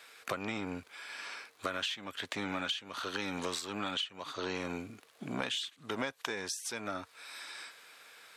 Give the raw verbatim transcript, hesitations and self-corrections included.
פנים ואנשים מקליטים עם אנשים אחרים ועוזרים לאנשים אחרים. באמת סצנה